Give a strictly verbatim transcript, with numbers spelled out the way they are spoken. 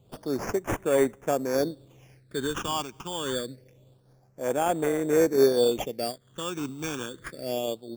the sixth grade come in to this auditorium, and I mean it is about thirty minutes of